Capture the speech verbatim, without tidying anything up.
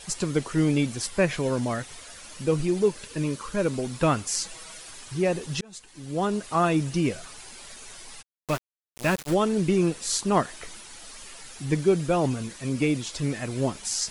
The rest of the crew needs a special remark, though he looked an incredible dunce. He had just one idea, but that one being snark. The good bellman engaged him at once.